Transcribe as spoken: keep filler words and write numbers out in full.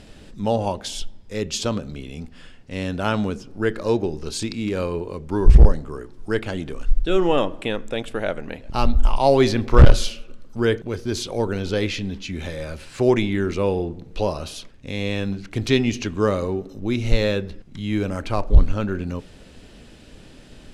Mohawk's Edge Summit meeting, and I'm with Rick Ogle, the C E O of Brewer Flooring Group. Rick, how you doing? Doing well, Kemp. Thanks for having me. I'm always impressed, Rick, with this organization that you have, forty years old plus, and continues to grow. We had you in our top one hundred in